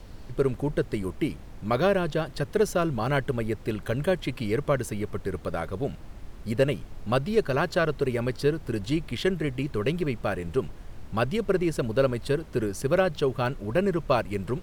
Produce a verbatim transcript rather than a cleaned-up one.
நடைபெறும் கூட்டத்தையொட்டி மகாராஜா சத்ரசால் மாநாட்டு மையத்தில் கண்காட்சிக்கு ஏற்பாடு செய்யப்பட்டிருப்பதாகவும், இதனை மத்திய கலாச்சாரத்துறை அமைச்சர் திரு ஜி கிஷன் ரெட்டி தொடங்கி வைப்பார் என்றும், மத்தியப் பிரதேச முதலமைச்சர் திரு சிவராஜ் சௌகான் உடனிருப்பார் என்றும்